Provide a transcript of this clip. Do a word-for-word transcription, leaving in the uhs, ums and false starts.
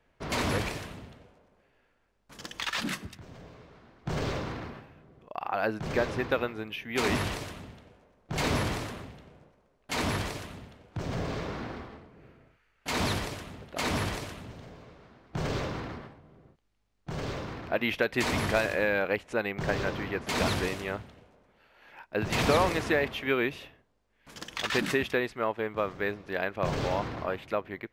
Also die ganz hinteren sind schwierig. Ah, die Statistiken kann, äh, rechts daneben kann ich natürlich jetzt nicht ansehen hier. Also die Steuerung ist ja echt schwierig. Am P C stelle ich es mir auf jeden Fall wesentlich einfacher vor. Aber ich glaube, hier gibt